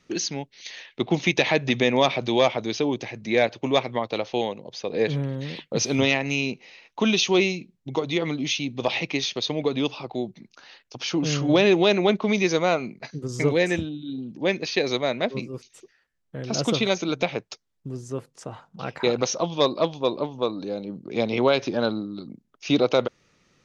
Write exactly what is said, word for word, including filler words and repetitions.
اسمه بيكون في تحدي بين واحد وواحد ويسوي تحديات، وكل واحد معه تلفون وابصر ايش. مم. بس انه يعني كل شوي بقعد يعمل اشي بضحكش، بس هم قاعدوا يضحكوا. طب شو شو مم. وين وين وين كوميديا زمان؟ وين بالظبط ال... وين اشياء زمان؟ ما في. بالظبط يعني تحس كل شيء للأسف. نازل لتحت. بالظبط صح، معك يعني. حق. بس افضل افضل افضل يعني يعني هوايتي انا ال... كثير اتابع